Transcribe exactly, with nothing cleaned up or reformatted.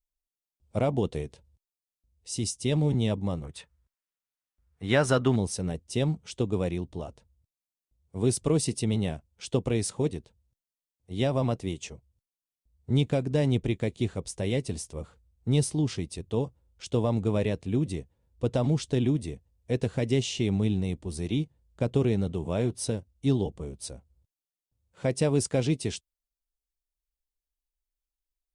Работает. Систему не обмануть. Я задумался над тем, что говорил Плат. Вы спросите меня, что происходит? Я вам отвечу. Никогда ни при каких обстоятельствах не слушайте то, что вам говорят люди, потому что люди – это ходящие мыльные пузыри, которые надуваются и лопаются. Хотя вы скажите, что